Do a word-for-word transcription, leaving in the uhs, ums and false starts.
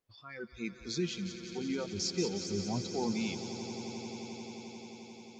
A higher paid position when you have the skills they want or need.